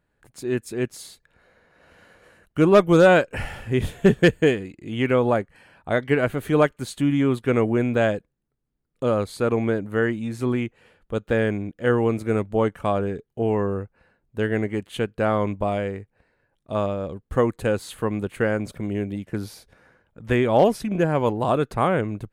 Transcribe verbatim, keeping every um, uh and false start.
It's it's it's. Good luck with that. You know, like I get, I feel like the studio is gonna win that uh, settlement very easily, but then everyone's gonna boycott it, or they're gonna get shut down by uh, protests from the trans community, because they all seem to have a lot of time to